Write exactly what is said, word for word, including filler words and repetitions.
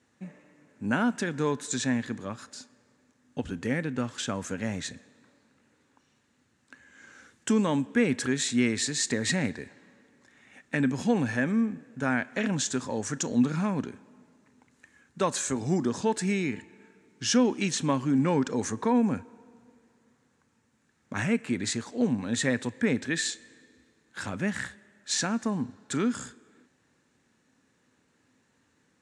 na ter dood te zijn gebracht, op de derde dag zou verrijzen. Toen nam Petrus Jezus terzijde en begon hem daar ernstig over te onderhouden. Dat verhoede God, Heer, zoiets mag u nooit overkomen. Maar hij keerde zich om en zei tot Petrus, ga weg, Satan, terug.